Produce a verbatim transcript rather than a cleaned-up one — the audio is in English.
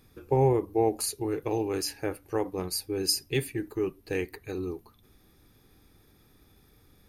The power box we always have problems with if you could take a look.